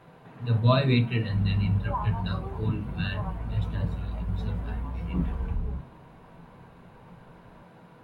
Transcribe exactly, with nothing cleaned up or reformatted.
The boy waited and then interrupted the old man just as he himself had meditated.